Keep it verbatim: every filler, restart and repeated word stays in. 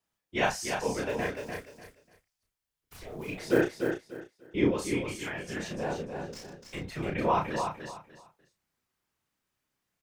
Yes, yes, over the next four weeks, you will see me transition into a new office.